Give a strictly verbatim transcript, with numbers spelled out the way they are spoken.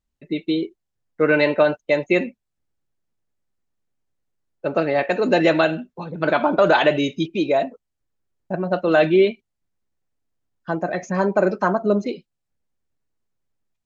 T V turunin konskensin. Contoh ya, kan itu dari zaman, wah zaman kapan tau udah ada di T V kan. Sama satu lagi, Hunter x Hunter itu tamat belum sih?